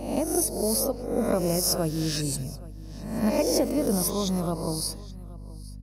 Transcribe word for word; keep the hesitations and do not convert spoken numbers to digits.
Это способ управлять своей жизнью. Находить ответы на сложные вопросы.